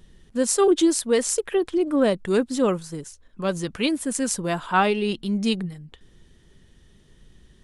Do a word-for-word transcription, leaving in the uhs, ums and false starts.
The soldiers were secretly glad to observe this, but the princesses were highly indignant.